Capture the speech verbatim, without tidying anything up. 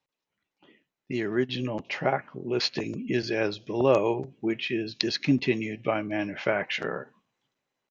The original track listing is as below, which is discontinued by manufacturer.